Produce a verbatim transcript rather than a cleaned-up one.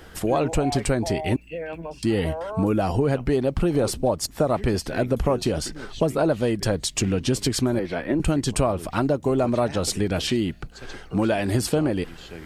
for World twenty twenty in yeah, Mula, who had been a previous sports therapist at the Proteas, was elevated to logistics manager in twenty twelve under Ghulam Raja's leadership. Mula and his family